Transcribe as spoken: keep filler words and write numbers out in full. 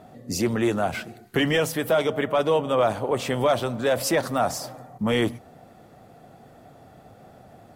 земли нашей. Пример святаго преподобного очень важен для всех нас. Мы